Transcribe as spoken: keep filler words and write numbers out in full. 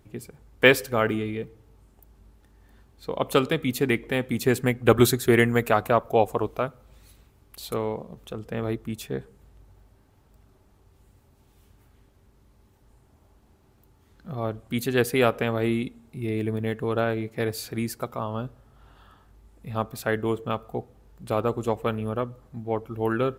से बेस्ट गाड़ी है ये। सो so, अब चलते हैं पीछे, देखते हैं पीछे इसमें डब्ल्यू सिक्स वेरिएंट में क्या क्या आपको ऑफ़र होता है। सो so, अब चलते हैं भाई पीछे। और पीछे जैसे ही आते हैं भाई ये एलिमिनेट हो रहा है, ये कह रहे सीरीज़ का काम है। यहाँ पे साइड डोर्स में आपको ज़्यादा कुछ ऑफ़र नहीं हो रहा। Bottle holder